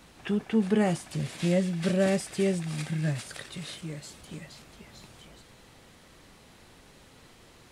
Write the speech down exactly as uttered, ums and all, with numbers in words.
Tu, tu Brest jest, jest Brest, jest Brest, gdzieś jest, jest, jest, jest.